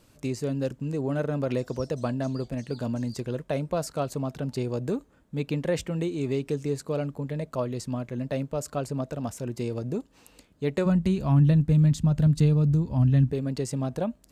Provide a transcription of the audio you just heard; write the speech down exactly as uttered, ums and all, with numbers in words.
తీసివేయడం జరుగుతుంది. Owner number లేకపోతే బండి అమ్ముడుపోయినట్లు గమనించగలరు. టైంపాస్ కాల్స్ మాత్రం చేయవద్దు. మీకు ఇంట్రెస్ట్ ఉండి ఈ వెహికల్ తీసుకోవాలనుకుంటేనే కాల్ చేసి మాట్లాడండి. టైంపాస్ కాల్స్ మాత్రం అస్సలు చేయవద్దు. ఎటువంటి ఆన్లైన్ పేమెంట్స్ మాత్రం చేయవద్దు. ఆన్లైన్ పేమెంట్ చేసి మాత్రం